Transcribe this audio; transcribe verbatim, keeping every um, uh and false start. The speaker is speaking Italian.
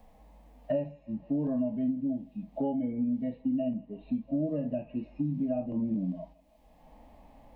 Essi furono venduti come un investimento sicuro ed accessibile ad ognuno.